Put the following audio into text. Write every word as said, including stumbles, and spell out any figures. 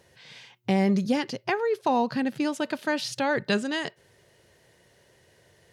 And yet every fall kind of feels like a fresh start, doesn't it?